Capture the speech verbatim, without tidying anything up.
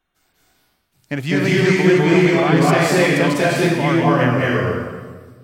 And if you leave, you believe me when I say, testing you are in error.